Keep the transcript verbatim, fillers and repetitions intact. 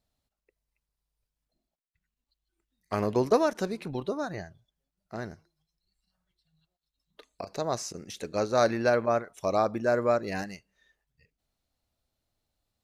Anadolu'da var tabii ki, burada var yani. Aynen. Atamazsın. İşte Gazaliler var, Farabiler var yani.